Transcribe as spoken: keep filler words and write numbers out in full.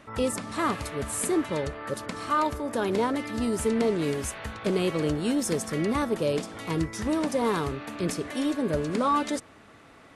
is packed with simple but powerful dynamic views and menus, enabling users to navigate and drill down into even the largest